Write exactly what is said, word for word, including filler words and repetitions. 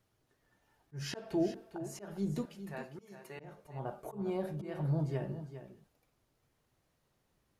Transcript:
Le château a servi d'hôpital militaire pendant la Première Guerre mondiale.